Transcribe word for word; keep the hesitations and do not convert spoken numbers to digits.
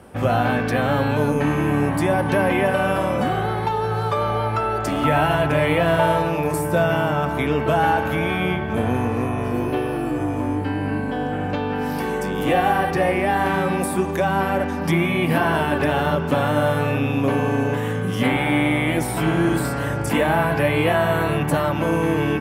Padamu tiada yang tiada yang mustahil bagimu, tiada yang sukar di hadapanmu, Yesus, tiada yang tak mungkin.